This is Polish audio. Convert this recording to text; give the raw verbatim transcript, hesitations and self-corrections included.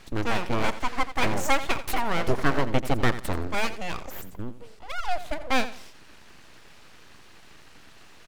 No tak, takie, no trochę tak zahaczyłem. Duchowe bycie babcią. Tak jest. Mhm.